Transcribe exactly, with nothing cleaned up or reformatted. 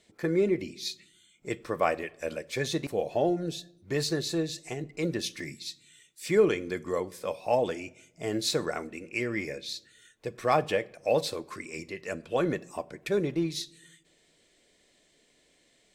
communities. It provided electricity for homes, businesses, and industries, fueling the growth of Hawley and surrounding areas. The project also created employment opportunities